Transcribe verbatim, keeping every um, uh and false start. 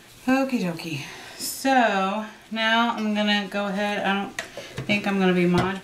Okie dokie. So now I'm gonna go ahead. I don't think I'm gonna be Mod